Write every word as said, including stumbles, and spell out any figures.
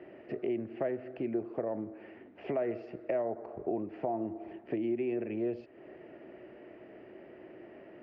en vyf kilogram vleis elk ontvang vir hierdie reus.